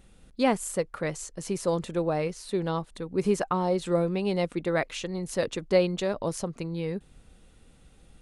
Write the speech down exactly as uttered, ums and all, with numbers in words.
"Yes," said Chris, as he sauntered away soon after, with his eyes roaming in every direction in search of danger or something new.